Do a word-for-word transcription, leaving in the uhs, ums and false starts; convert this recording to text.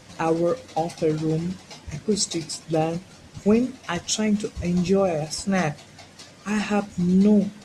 our upper room acoustics than when I try to enjoy a snack. I have no